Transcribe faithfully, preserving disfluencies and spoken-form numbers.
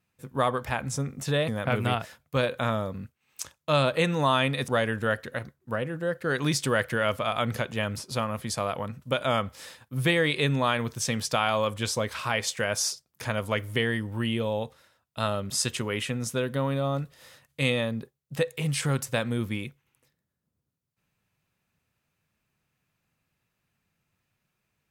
Robert Pattinson today. In that I've movie. not. But um, uh, in line, it's writer director, uh, writer director, or at least director of uh, Uncut Gems. So I don't know if you saw that one, but um, very in line with the same style of just like high stress, kind of like very real um, situations that are going on. And the intro to that movie.